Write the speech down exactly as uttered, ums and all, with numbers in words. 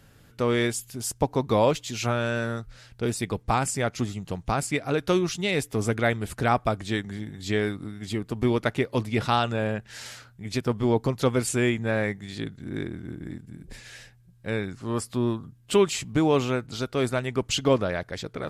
to jest spoko gość, że to jest jego pasja, czuć nim tą pasję, ale to już nie jest to zagrajmy w krapa, gdzie, gdzie, gdzie to było takie odjechane, gdzie to było kontrowersyjne, gdzie yy, yy, po prostu czuć było, że, że to jest dla niego przygoda jakaś, a teraz